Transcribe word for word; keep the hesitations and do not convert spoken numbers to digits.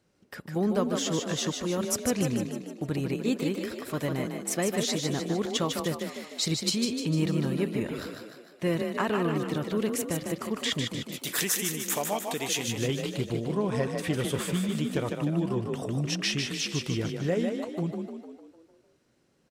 Wohnt aber schon ein Schuppenjahr zu Berlin. Über ihren Eindruck von diesen zwei verschiedenen Ortschaften schreibt sie in ihrem neuen Buch. Der R O Literaturexperte Kurt Schneider. Die Christine Pfammatter ist in Leik geboren, hat Philosophie, Literatur und Kunstgeschichte studiert. Leik und